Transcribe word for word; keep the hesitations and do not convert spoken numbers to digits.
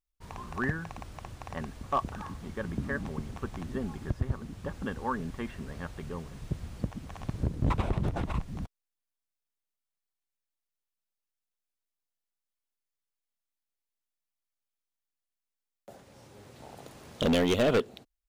rear and up. You got to be careful when you put these in because they have a definite orientation they have to go in. And there you have it.